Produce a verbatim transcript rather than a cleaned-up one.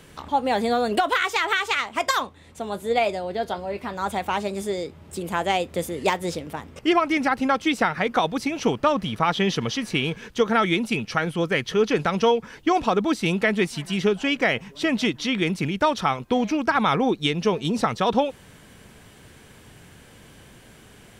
后面有听说说你给我趴下趴下还动什么之类的，我就转过去看，然后才发现就是警察在就是压制嫌犯。一旁店家听到巨响还搞不清楚到底发生什么事情，就看到远警穿梭在车阵当中，用跑的不行，干脆骑机车追赶，甚至支援警力到场堵住大马路，严重影响交通。